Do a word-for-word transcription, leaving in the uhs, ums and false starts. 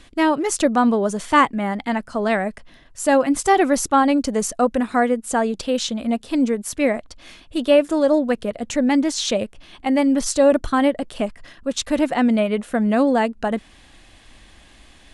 Now, Mister Bumble was a fat man and a choleric, so instead of responding to this open-hearted salutation in a kindred spirit, he gave the little wicket a tremendous shake and then bestowed upon it a kick which could have emanated from no leg but a